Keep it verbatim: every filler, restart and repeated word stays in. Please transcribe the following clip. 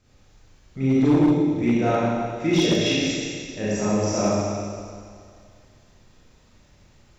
Medu Vada, fish and chips and samosa.